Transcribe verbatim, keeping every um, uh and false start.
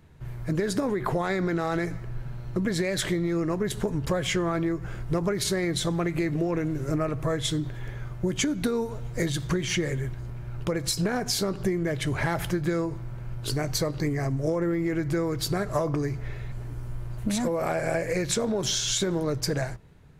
And there's no requirement on it. Nobody's asking you, nobody's putting pressure on you, nobody's saying somebody gave more than another person. What you do is appreciated, but it's not something that you have to do. It's not something I'm ordering you to do. It's not ugly. Yeah. So I, I, it's almost similar to that.